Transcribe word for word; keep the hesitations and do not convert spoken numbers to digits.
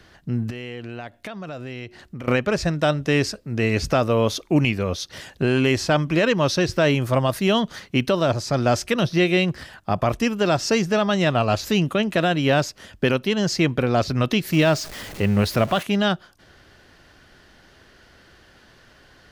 de la Cámara de Representantes de Estados Unidos. Les ampliaremos esta información y todas las que nos lleguen a partir de las seis de la mañana a las cinco en Canarias, pero tienen siempre las noticias en nuestra página